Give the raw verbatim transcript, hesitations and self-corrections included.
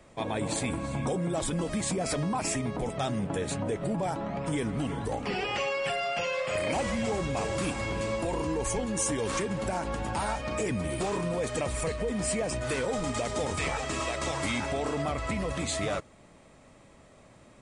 Amaizí, con las noticias más importantes de Cuba y el mundo. Radio Martí, por los once ochenta A M, por nuestras frecuencias de onda corta y por Martí Noticias.